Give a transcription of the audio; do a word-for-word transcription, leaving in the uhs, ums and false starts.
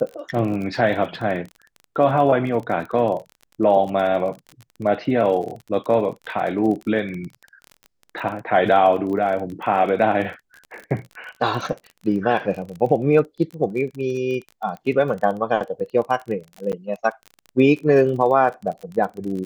อืมใช่ครับใช่ก็ถ้าไว้มีโอกาสก็ลองมาแบบมาเที่ยวแล้วก็แบบถ่ายรูปเล่นถ่ายถ่ายดาวดูได้ผมพาไปได้ อ่าดีมากเลยครับผมเพราะผมมีคิดผมมีมีอ่าคิดไว้เหมือนกันว่าการจะไปเที่ยวภาคเหนืออะไรอย่างเงี้ยสักวีคหนึ่งเพราะว่าแบบผมอยากไปดู